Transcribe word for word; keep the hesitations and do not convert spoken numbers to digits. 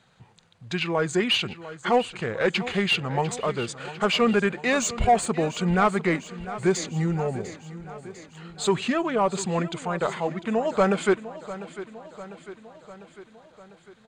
Digitalization, healthcare, education, amongst others, have shown that it is possible to navigate this new normal. So here we are this morning to find out how we can all benefit